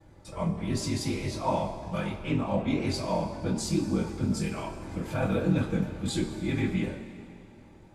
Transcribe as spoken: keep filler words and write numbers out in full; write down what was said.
aan b c c s a by n a b s a punt co punt za. Vir verdere inligting besoek w w w punt